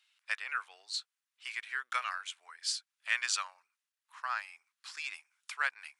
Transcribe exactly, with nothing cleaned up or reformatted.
At intervals, he could hear Gunnar's voice, and his own, crying, pleading, threatening.